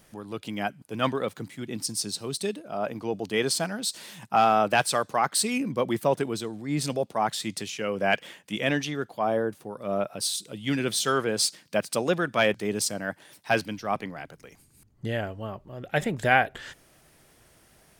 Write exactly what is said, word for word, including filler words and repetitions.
We're looking at the number of compute instances hosted uh, in global data centers. Uh, that's our proxy, but we felt it was a reasonable proxy to show that the energy required for a, a, a unit of service that's delivered by a data center has been dropping rapidly. Yeah, well, I think that